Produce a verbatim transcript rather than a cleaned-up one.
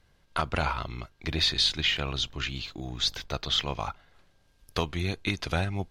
Abraham kdysi slyšel z Božích úst tato slova: Tobě i tvému